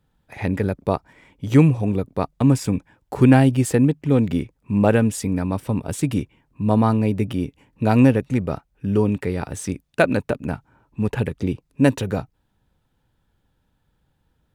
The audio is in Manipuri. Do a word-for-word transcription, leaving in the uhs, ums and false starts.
ꯍꯦꯟꯒꯠꯂꯛꯄ, ꯌꯨꯝ ꯍꯣꯡꯂꯛꯄ ꯑꯃꯁꯨꯡ ꯈꯨꯟꯅꯥꯏꯒꯤ ꯁꯦꯟꯃꯤꯠꯂꯣꯟꯒꯤ ꯃꯔꯝꯁꯤꯡꯅ ꯃꯐꯝ ꯑꯁꯤꯒꯤ ꯃꯃꯥꯡꯉꯩꯗꯒꯤ ꯉꯥꯡꯅꯔꯛꯂꯤꯕ ꯂꯣꯟ ꯀꯌꯥ ꯑꯁꯤ ꯇꯞꯅ ꯇꯞꯅ ꯃꯨꯠꯊꯔꯛꯂꯤ ꯅꯠꯇ꯭ꯔꯒ